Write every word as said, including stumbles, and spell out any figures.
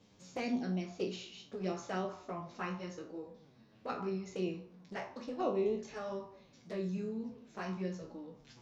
send a message to yourself from five years ago, what will you say? Like, okay, what will you tell the you five years ago?